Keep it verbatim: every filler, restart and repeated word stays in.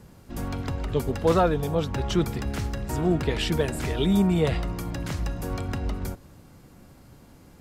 Dok u pozadini možete čuti zvuke šibenske linije.